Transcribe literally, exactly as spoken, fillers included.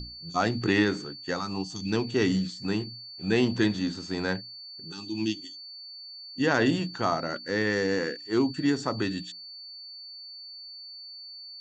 da empresa, que ela não sabe nem o que é isso, nem, nem entende isso, assim, né? Dando um migué. E aí, cara, é, eu queria saber de ti.